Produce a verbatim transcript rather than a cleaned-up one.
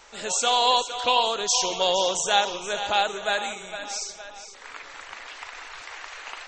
حساب کار شما ذره پروری است.